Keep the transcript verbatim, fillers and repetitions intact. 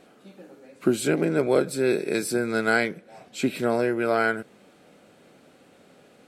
Presuming the woods is in the night, she can only rely on